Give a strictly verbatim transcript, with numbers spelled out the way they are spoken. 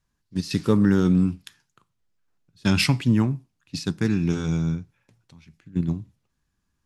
Mais c'est comme le, c'est un champignon qui s'appelle le, attends, j'ai plus le nom.